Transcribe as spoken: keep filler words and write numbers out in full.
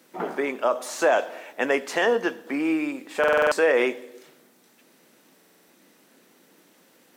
being upset. And they tended to be, shall I say,